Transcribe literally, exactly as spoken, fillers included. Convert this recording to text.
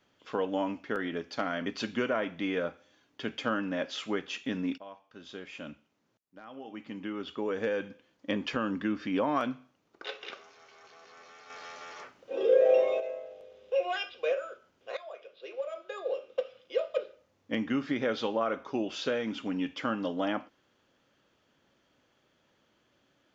for a long period of time, it's a good idea to turn that switch in the off position. Now what we can do is go ahead and turn Goofy on. Well, that's better. Now I can see what I'm doing. Yep. And Goofy has a lot of cool sayings when you turn the lamp